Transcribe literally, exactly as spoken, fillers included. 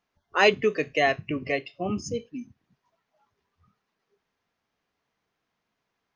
I took a cab to get home safely.